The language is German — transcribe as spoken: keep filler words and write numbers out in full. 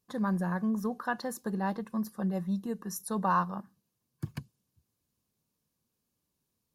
Könnte man sagen, Sokrates begleitet uns von der Wiege bis zur Bahre.